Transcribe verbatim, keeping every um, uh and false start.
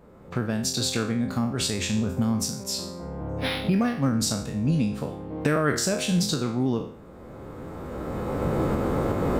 prevents disturbing a conversation with nonsense. You might learn something meaningful. There are exceptions to the rule of